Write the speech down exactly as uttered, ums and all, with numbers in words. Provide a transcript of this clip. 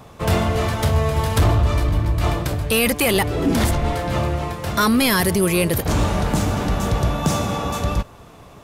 ഏടത്തിയല്ല, അമ്മ ആരതി ഒഴിയേണ്ടത്.